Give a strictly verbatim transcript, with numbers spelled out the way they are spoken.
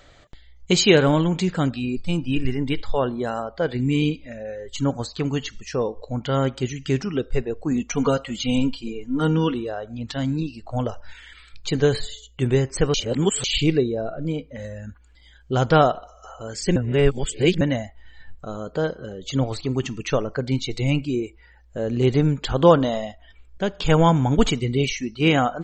Asia around Lunti Kangi, think the Lidin de Tolia, that remain Chinokos Kimwich Pucho, Contra, Geju Geju Le Pepe, Kui Tunga Tujenki, Nanulia, Nintani Kola, Chidas Dubet Seven Mushilia, Ani Lada Semle was late mene, the Chinokos Kimwich Pucho, like a Dinchi Dengi, Lidim Tadone, that Kewan Manguchi Dendeshu, dear.